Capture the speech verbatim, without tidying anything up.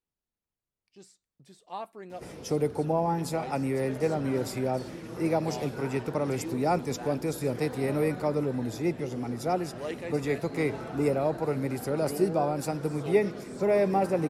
sobre cómo avanza a nivel de la universidad, digamos, el proyecto para los estudiantes, cuántos estudiantes tienen hoy en cada uno de los municipios, en Manizales, proyecto que liderado por el Ministerio de las T I C va avanzando muy bien, pero además la